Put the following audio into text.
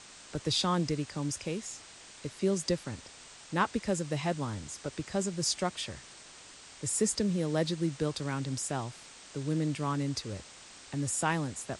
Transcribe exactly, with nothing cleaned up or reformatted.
But the Sean Diddy Combs case? It feels different. Not because of the headlines, but because of the structure. The system he allegedly built around himself, the women drawn into it, and the silence that